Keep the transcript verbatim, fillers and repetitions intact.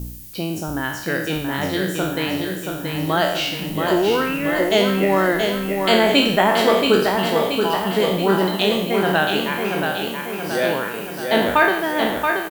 Chainsaw Master imagine something, something much, much gorier and more, and more, and I think that's what puts people off of it more than anything about the action, about the story. And part of that, and part of